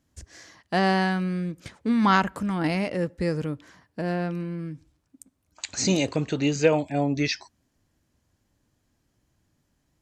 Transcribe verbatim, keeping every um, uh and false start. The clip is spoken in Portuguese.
um, um marco, não é, Pedro? Um... Sim, é como tu dizes, é um, é um disco.